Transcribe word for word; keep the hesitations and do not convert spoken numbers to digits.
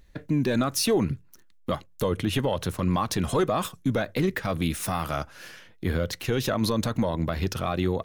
Deppen der Nation. Ja, deutliche Worte von Martin Heubach über L K W-Fahrer. Ihr hört Kirche am Sonntagmorgen bei Hitradio